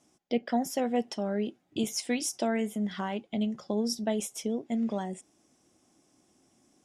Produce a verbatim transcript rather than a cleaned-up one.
The conservatory is three stories in height and enclosed by steel and glass.